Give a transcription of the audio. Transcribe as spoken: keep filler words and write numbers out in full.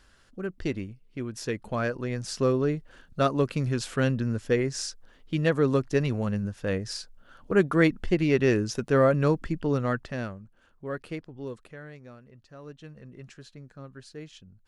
"What a pity," he would say quietly and slowly, not looking his friend in the face. He never looked anyone in the face. "What a great pity it is that there are no people in our town who are capable of carrying on intelligent and interesting conversation.